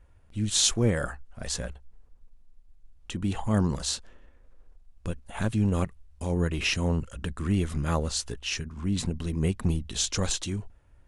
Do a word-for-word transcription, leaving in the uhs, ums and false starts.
"You swear," I said, "to be harmless, but have you not already shown a degree of malice that should reasonably make me distrust you?"